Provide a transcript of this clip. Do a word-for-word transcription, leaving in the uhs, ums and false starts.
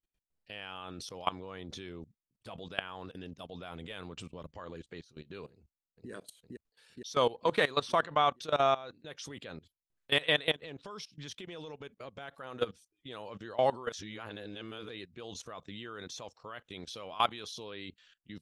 And so I'm going to double down and then double down again, which is what a parlay is basically doing. Yes. Yeah. So, okay, let's talk about uh, next weekend. And, and and and first, just give me a little bit of background of, you know, of your algorithm, and, and then it builds throughout the year and it's self-correcting. So obviously, you've